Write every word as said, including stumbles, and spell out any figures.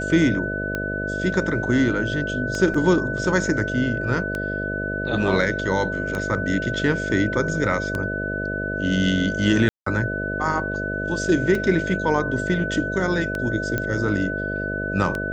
filho, fica tranquilo, a gente, você, eu vou, você vai sair daqui, né? O Aham. moleque, óbvio, já sabia que tinha feito a desgraça, né? E, e ele lá, né? Ah, você vê que ele fica ao lado do filho, tipo, qual é a leitura que você faz ali? Não.